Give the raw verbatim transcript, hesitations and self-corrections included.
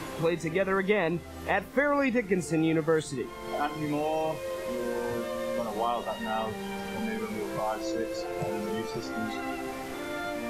played together again at Fairleigh Dickinson University. Anthony Moore, it's been a while back now, for me when we were five, six, and the youth systems.